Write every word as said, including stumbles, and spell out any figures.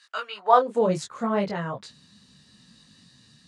Only one voice cried out.